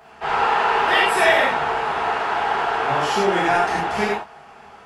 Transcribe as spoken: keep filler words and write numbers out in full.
It's in! Well, surely that complete...